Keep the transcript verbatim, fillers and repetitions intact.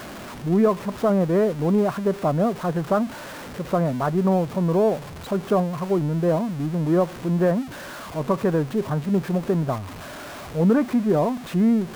무역 협상에 대해 논의하겠다며 사실상 협상의 마지노선으로 설정하고 있는데요. 미중 무역 분쟁 어떻게 될지 관심이 주목됩니다. 오늘의 퀴즈요. 지